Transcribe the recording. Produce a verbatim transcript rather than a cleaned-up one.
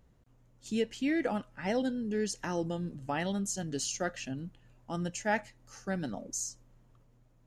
He appeared on Islanders' album "Violence and Destruction" on the track "Criminals".